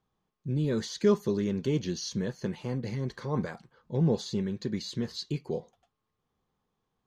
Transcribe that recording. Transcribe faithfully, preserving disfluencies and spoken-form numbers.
Neo skillfully engages Smith in hand-to-hand combat, almost seeming to be Smith's equal.